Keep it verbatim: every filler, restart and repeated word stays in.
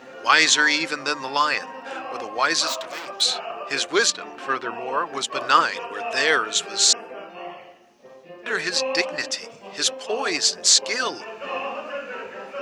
wiser even than the lion, or the wisest of apes. His wisdom, furthermore, was benign, where theirs was. Consider his dignity, his poise and skill.